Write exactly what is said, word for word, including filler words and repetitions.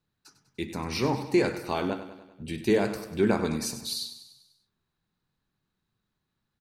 est un genre théâtral du théâtre de la Renaissance.